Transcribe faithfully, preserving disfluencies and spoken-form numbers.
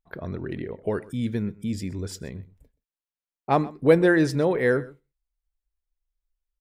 on the radio, or even easy listening. Um, when there is no air,